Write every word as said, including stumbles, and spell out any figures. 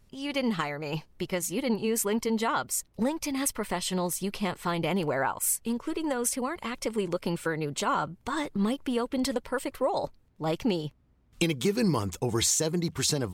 You didn't hire me because you didn't use LinkedIn Jobs. LinkedIn has professionals you can't find anywhere else, including those who aren't actively looking for a new job, but might be open to the perfect role, like me. In a given month, over seventy percent of